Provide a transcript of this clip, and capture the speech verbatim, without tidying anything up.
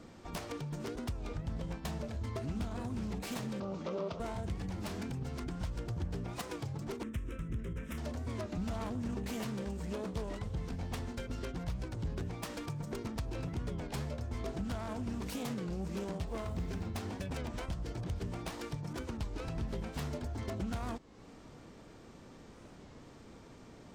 Now you can move your body. Now you can move your body. Now you can move your body. Now